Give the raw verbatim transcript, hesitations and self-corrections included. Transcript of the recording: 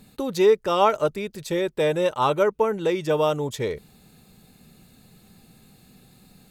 પરંતુ જે કાળ અતીત છે તેને આગળ પણ લઈ જવાનું છે.